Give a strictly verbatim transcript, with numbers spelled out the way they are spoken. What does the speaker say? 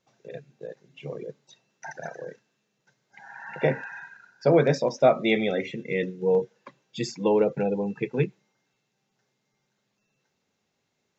and uh, enjoy it that way. Okay, so with this, I'll stop the emulation and we'll just load up another one quickly.